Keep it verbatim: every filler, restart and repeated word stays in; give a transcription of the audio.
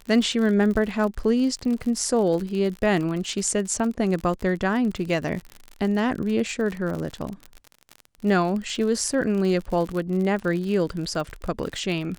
Then she remembered how pleased and consoled he had been when she said something about their dying together, and that reassured her a little. No, she was certain Leopold would never yield himself to public shame.